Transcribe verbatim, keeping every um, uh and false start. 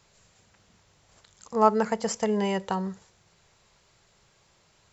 ладно хоть остальные там